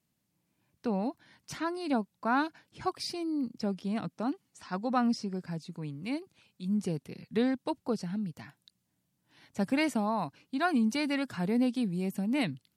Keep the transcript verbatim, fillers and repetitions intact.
또 창의력과 혁신적인 어떤 사고방식을 가지고 있는 인재들을 뽑고자 합니다. 자, 그래서 이런 인재들을 가려내기 위해서는